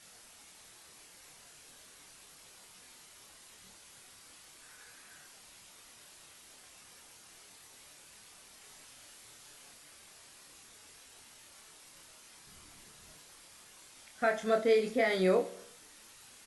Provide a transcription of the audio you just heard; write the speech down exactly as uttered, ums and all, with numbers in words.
Kaçma tehliken yok.